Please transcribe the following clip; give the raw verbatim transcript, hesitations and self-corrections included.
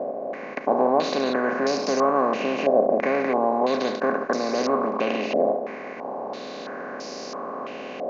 Además, en la Universidad Peruana de Ciencias Aplicadas lo nombró rector honorario vitalicio.